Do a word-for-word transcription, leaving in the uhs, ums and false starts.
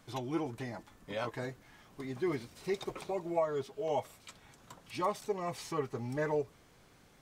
is a little damp. Yeah. Okay. What you do is take the plug wires off just enough so that the metal